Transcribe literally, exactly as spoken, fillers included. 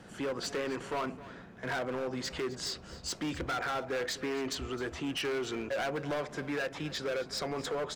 be able to stand in front and having all these kids speak about how their experiences with their teachers. And I would love to be that teacher that someone talks